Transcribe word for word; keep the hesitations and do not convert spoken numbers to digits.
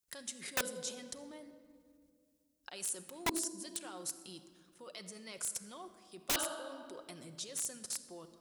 Can't you hear the gentleman? I suppose the trout eat, for at the next knock he passed on to an adjacent spot.